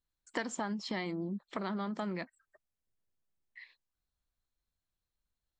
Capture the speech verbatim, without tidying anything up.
Mister Sunshine. Pernah nonton nggak?